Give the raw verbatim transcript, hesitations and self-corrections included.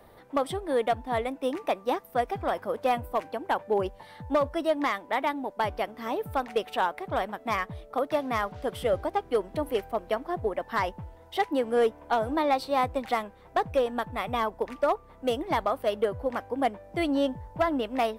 Một số người đồng thời lên tiếng cảnh giác với các loại khẩu trang phòng chống độc bụi. Một cư dân mạng đã đăng một bài trạng thái phân biệt rõ các loại mặt nạ, khẩu trang nào thực sự có tác dụng trong việc phòng chống khói bụi độc hại. Rất nhiều người ở Malaysia tin rằng bất kỳ mặt nạ nào cũng tốt miễn là bảo vệ được khuôn mặt của mình. Tuy nhiên, quan niệm này